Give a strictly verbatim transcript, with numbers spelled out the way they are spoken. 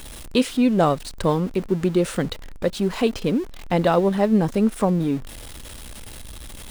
If you loved Tom, it would be different, but you hate him, and I will have nothing from you.